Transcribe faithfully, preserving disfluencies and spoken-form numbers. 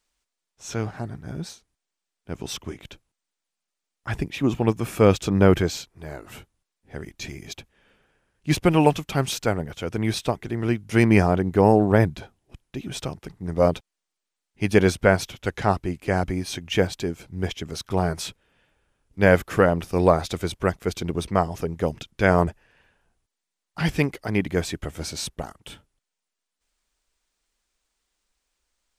So Hannah knows? Neville squeaked. I think she was one of the first to notice, Nev, Harry teased. You spend a lot of time staring at her, then you start getting really dreamy-eyed and go all red. What do you start thinking about? He did his best to copy Gabby's suggestive, mischievous glance. Nev crammed the last of his breakfast into his mouth and gulped it down. I think I need to go see Professor Sprout.